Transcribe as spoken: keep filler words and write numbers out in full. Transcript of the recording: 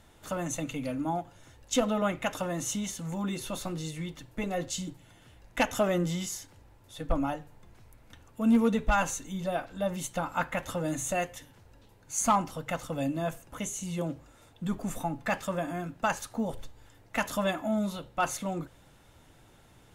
quatre-vingt-cinq également. Tir de loin quatre-vingt-six, volée soixante-dix-huit, penalty quatre-vingt-dix, c'est pas mal. Au niveau des passes, il a la vista à quatre-vingt-sept, centre quatre-vingt-neuf, précision de coup franc quatre-vingt-un, passe courte quatre-vingt-onze, passe longue